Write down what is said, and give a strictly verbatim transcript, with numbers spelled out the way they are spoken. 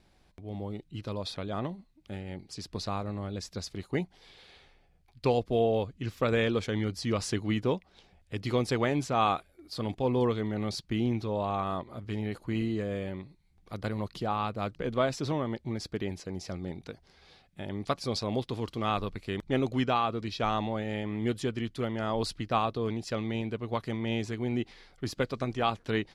uomo italo-australiano, e si sposarono e lei si trasferì qui. Dopo il fratello, cioè mio zio, ha seguito e di conseguenza sono un po' loro che mi hanno spinto a, a venire qui e a dare un'occhiata. E doveva essere solo una, un'esperienza inizialmente. E infatti sono stato molto fortunato perché mi hanno guidato, diciamo, e mio zio addirittura mi ha ospitato inizialmente per qualche mese, quindi rispetto a tanti altri